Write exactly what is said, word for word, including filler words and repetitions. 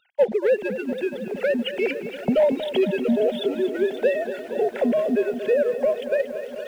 Not stood in the most of the